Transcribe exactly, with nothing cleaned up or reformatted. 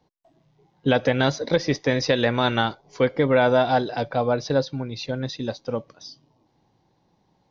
La tenaz resistencia alemana fue quebrada al acabarse las municiones y las tropas.